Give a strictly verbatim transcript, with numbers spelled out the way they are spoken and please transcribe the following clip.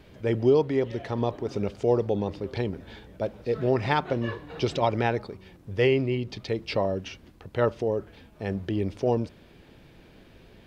They will be able to come up with an affordable monthly payment, but it won't happen just automatically. They need to take charge, prepare for it, and be informed.